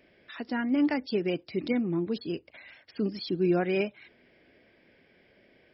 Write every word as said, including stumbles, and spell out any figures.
하장 nenga chewe tudren mangbushi sungzi shigu yore